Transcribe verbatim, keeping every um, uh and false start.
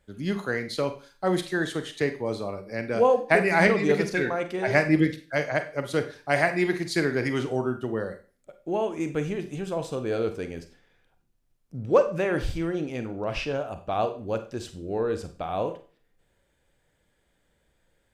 the Ukraine. So I was curious what your take was on it. And uh, well, hadn't, I hadn't even considered. Mike is, I hadn't even. I, I, I'm sorry. I hadn't even considered that he was ordered to wear it. Well, but here's here's also the other thing is what they're hearing in Russia about what this war is about.